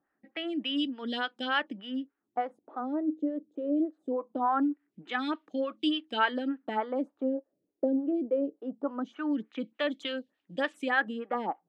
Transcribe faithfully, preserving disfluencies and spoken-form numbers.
तटें दी मुलाकात गी एस्फान च चेल सोटॉन जां फोर्टी कालम पैलेस च टंगे दे इक मश्हूर चित्तर च दस्सेआ गेदा ऐ।